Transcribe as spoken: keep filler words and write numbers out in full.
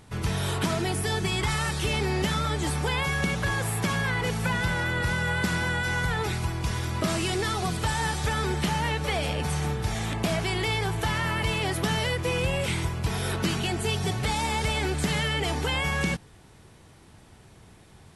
Hold me so that I can know just where we both started from. Boy, you know we're far from perfect. Every little fight is worthy. We can take the bad and turn it where